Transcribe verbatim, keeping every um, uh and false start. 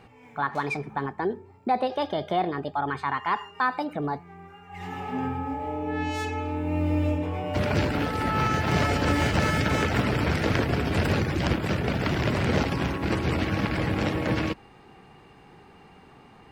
Kelakuannya sing kebangetan ndadekke geger nganti para masyarakat pating gremet.